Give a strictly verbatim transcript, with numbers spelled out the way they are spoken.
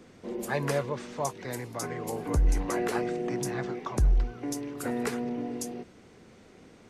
I never fucked anybody over in my life. Didn't have it coming to me. You got that?